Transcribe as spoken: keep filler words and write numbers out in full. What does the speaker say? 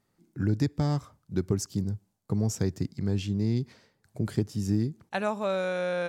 Le départ de Polskin, comment ça a été imaginé, concrétisé ? Alors, euh,